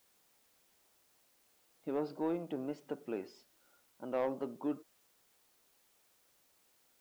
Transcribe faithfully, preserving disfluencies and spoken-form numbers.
He was going to miss the place, and all the good